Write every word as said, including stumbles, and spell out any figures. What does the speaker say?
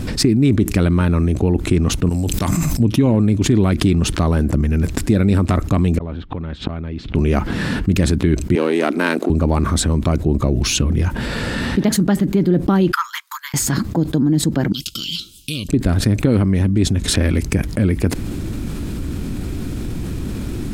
niin pitkälle mä en ole niin kuin ollut kiinnostunut, mutta, mutta joo, niin kuin sillä lailla kiinnostaa lentäminen, että tiedän ihan tarkkaan minkälaisissa koneissa aina istun ja mikä se tyyppi on ja näen kuinka vanha se on tai kuinka uusi se on. Ja... Pitääkö sun päästä tietylle paikalle koneessa, kun on tuommoinen supermatkailija? Pitää siihen köyhän miehen bisnekseen, eli, eli